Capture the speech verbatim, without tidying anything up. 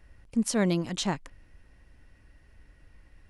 concerning a check.